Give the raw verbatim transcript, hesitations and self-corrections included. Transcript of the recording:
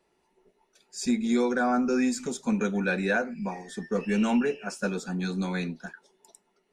Siguió grabando discos con regularidad bajo su propio nombre hasta los años noventa.